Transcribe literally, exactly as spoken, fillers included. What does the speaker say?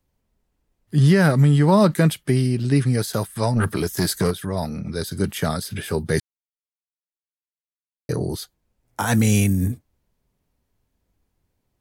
Yeah, I mean, you are going to be leaving yourself vulnerable if this goes wrong. There's a good chance that it'll be skills. I mean,